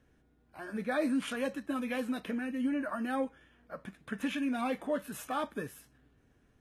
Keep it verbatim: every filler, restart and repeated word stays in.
And the guys in Shayetet now, the guys in that commando unit are now uh, petitioning the high courts to stop this.